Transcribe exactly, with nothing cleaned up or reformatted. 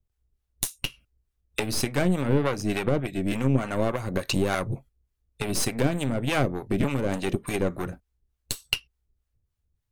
Ebisigaanyima by'abazaire babiri biine omwana waabo hagati yaabo. Ebisigaanyima byabo biri omu rangi erikwiragura.